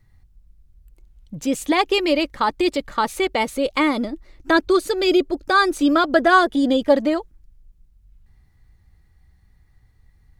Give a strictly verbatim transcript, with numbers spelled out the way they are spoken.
जिसलै के मेरे खाते च खासे पैसे हैन तां तुस मेरी भुगतान सीमा बधाऽ की नेईं करदे ओ?